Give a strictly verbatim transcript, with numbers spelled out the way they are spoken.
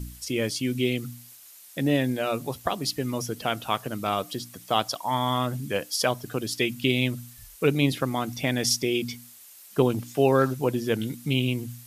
C S U game. And then uh, we'll probably spend most of the time talking about just the thoughts on the South Dakota State game, what it means for Montana State going forward. What does it mean